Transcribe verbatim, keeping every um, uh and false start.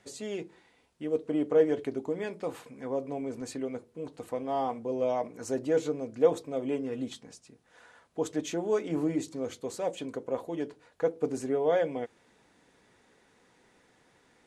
В России. И вот при проверке документов в одном из населенных пунктов она была задержана для установления личности. После чего и выяснилось, что Савченко проходит как подозреваемая.